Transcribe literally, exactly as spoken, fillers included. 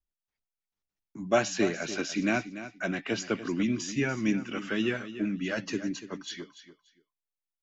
Va ser assassinat en aquesta província mentre feia un viatge d'inspecció.